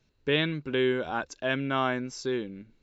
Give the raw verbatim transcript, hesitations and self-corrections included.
Bin blue at M nine soon.